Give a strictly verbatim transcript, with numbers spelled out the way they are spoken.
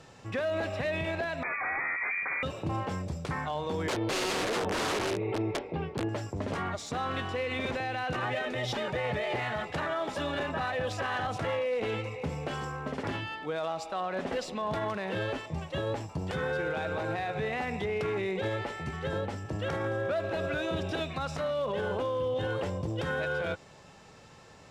Gonna tell you that although you're a song to tell you that I love you, I miss you, baby, and I'm coming home soon and by your side I'll stay. Well, I started this morning to write one happy and gay, but the blues took my soul.